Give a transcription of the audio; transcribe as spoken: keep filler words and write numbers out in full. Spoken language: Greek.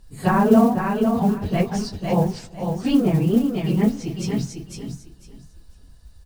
Gallo, Gallo complex, complex of, of greenery in a city.